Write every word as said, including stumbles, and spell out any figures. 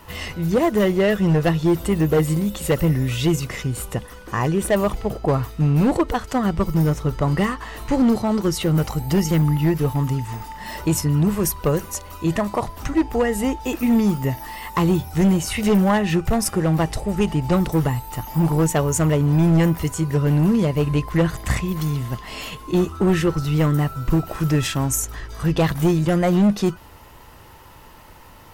Il y a d'ailleurs une variété de basilic qui s'appelle le Jésus-Christ. Allez savoir pourquoi. Nous repartons à bord de notre Panga pour nous rendre sur notre deuxième lieu de rendez-vous. Et ce nouveau spot est encore plus boisé et humide. Allez, venez, suivez-moi, je pense que l'on va trouver des dendrobates. En gros, ça ressemble à une mignonne petite grenouille avec des couleurs très vives. Et aujourd'hui, on a beaucoup de chance. Regardez, il y en a une qui est